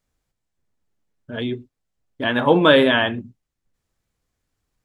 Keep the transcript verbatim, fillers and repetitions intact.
ايوه. يعني هم يعني